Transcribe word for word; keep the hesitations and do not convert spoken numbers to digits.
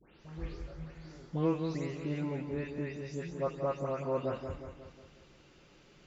лучшие фильмы две тысячи двадцатого года.